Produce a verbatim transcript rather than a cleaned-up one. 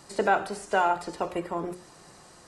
Just about to start a topic on